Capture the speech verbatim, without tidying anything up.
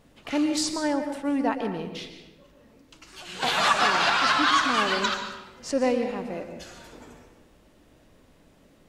Can you smile through that image? Excellent. Just keep smiling. So there you have it.